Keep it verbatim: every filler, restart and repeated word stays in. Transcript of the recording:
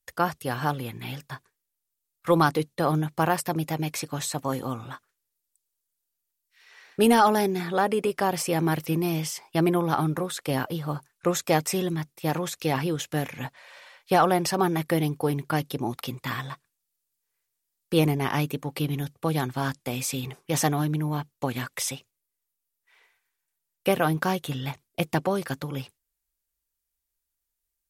kahtia haljenneilta. Ruma tyttö on parasta, mitä Meksikossa voi olla. Minä olen Ladidi Garcia Martinez ja minulla on ruskea iho, ruskeat silmät ja ruskea hiuspörrö, ja olen samannäköinen kuin kaikki muutkin täällä. Pienenä äiti puki minut pojan vaatteisiin ja sanoi minua pojaksi. Kerroin kaikille, että poika tuli.